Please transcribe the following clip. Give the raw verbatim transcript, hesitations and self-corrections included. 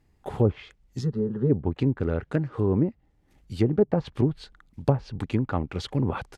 خۄش زِ railway booking کلرکن ہٲو مےٚ ییٚلہ مےٚ تس پرُژھ بس بُکنگ کاؤنٹرس کُن وتھ۔